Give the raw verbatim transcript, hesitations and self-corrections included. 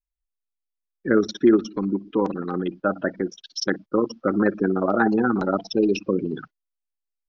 Els fils conductors en la meitat d'aquests sectors permeten a l'aranya amagar-se i escodrinyar.